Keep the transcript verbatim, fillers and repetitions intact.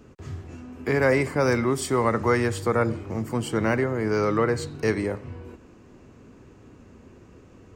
Era hija de Lucio Argüelles Toral, un funcionario, y de Dolores Hevia.